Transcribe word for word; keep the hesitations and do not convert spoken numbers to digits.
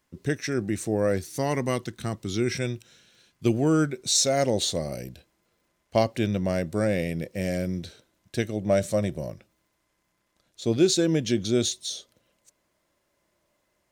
the picture before I thought about the composition. The word saddle-side popped into my brain and tickled my funny bone. So this image exists